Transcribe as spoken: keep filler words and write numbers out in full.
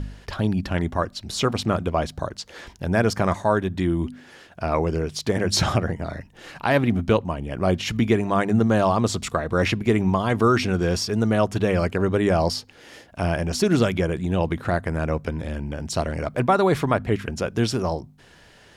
tiny, tiny parts, some surface mount device parts. And that is kind of hard to do uh, whether it's standard soldering iron. I haven't even built mine yet. I should be getting mine in the mail. I'm a subscriber. I should be getting my version of this in the mail today like everybody else. Uh, and as soon as I get it, you know, I'll be cracking that open and, and soldering it up. And by the way, for my patrons, uh, there's a